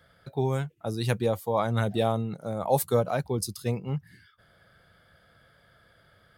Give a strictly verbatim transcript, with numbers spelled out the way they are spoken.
Alkohol. Also ich habe ja vor eineinhalb Jahren äh, aufgehört, Alkohol zu trinken.